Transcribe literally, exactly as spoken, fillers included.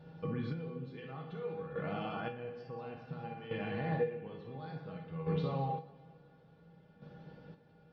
resumes in October, uh, and that's the last time I had it was last October. So